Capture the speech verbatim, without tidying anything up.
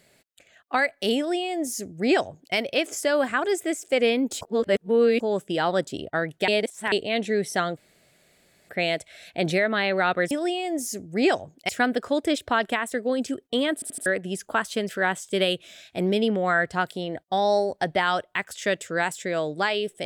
Are aliens real? And if so, how does this fit into the whole theology? Our guests, Andrew Songkrant and Jeremiah Roberts, aliens real? From the Cultish podcast are going to answer these questions for us today and many more, talking all about extraterrestrial life